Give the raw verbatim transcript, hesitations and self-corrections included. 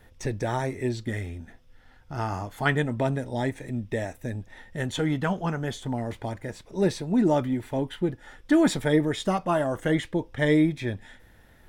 to die is gain. Uh, find an abundant life in death. And, and so you don't want to miss tomorrow's podcast. But listen, we love you folks. Would do us a favor, stop by our Facebook page and